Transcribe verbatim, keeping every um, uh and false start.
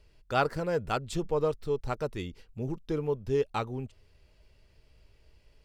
কারখানায় দাহ্য পদার্থ থাকাতেই মুহূর্তের মধ্যে আগুন